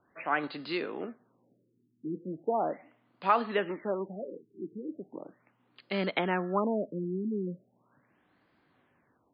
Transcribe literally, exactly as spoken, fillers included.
trying to do. Which is what? Policy doesn't change consciousness. And and I want to